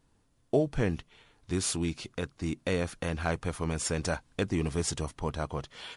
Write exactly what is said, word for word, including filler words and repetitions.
opened this week at the A F N High Performance Center at the University of Port Harcourt.